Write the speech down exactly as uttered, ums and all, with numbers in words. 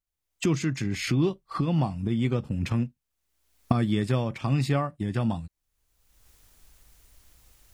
就是指蛇和蟒的一个统称啊，也叫长仙儿，也叫蟒。